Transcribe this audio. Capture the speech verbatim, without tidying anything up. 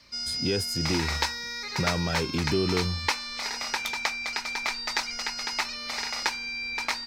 yesterday, now my idolo.